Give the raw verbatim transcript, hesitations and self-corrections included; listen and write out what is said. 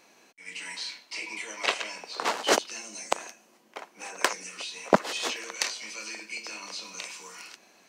Maybe drinks. Taking care of my friends. She's down like that. Mad like I've never seen her. She straight up asked me if I'd lay the beat down on somebody for her.